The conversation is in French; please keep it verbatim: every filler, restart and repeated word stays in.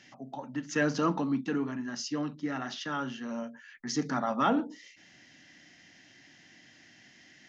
C'est un comité d'organisation qui est à la charge de ces carnavals.